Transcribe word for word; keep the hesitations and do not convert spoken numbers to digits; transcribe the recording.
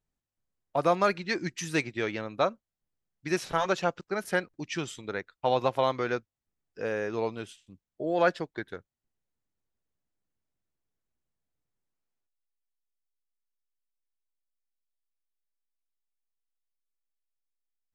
Adamlar gidiyor üç yüzle gidiyor yanından. Bir de sana da çarptıklarında sen uçuyorsun direkt. Havada falan böyle e, dolanıyorsun. O olay çok kötü.